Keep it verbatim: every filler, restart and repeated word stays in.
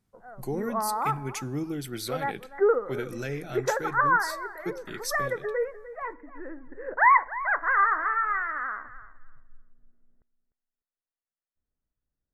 Gourds in which rulers resided, where it lay on trade routes, quickly expanded.